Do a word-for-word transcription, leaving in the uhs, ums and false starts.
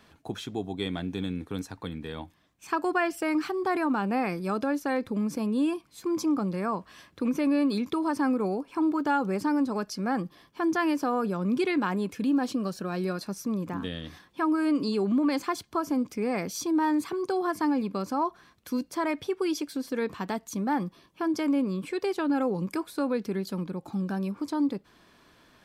곱씹어보게 만드는 그런 사건인데요. 사고 발생 한 달여 만에 여덟 살 동생이 숨진 건데요. 동생은 일 도 화상으로 형보다 외상은 적었지만 현장에서 연기를 많이 들이마신 것으로 알려졌습니다. 네. 형은 이 온몸의 사십 퍼센트의 심한 삼 도 화상을 입어서 두 차례 피부 이식 수술을 받았지만 현재는 휴대전화로 원격 수업을 들을 정도로 건강이 호전됐다.